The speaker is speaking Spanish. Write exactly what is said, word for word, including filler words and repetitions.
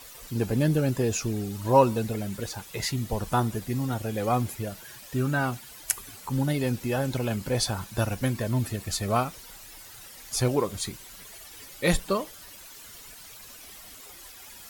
independientemente de su rol dentro de la empresa, es importante, tiene una relevancia, tiene una como una identidad dentro de la empresa, de repente anuncia que se va, seguro que sí. Esto